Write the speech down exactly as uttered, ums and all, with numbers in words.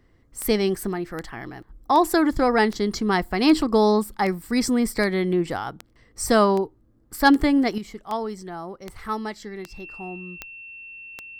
saving some money for retirement. Also, to throw a wrench into my financial goals, I've recently started a new job. So something that you should always know is how much you're going to take home